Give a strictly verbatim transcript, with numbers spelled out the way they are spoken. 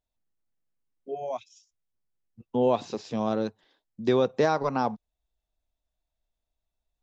Nossa, nossa senhora, deu até água na